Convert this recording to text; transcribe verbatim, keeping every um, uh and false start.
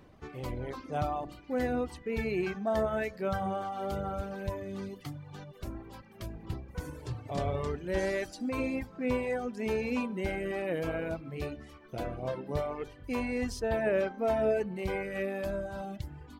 if thou wilt be my guide. Oh, let me feel thee near me, the world is ever near.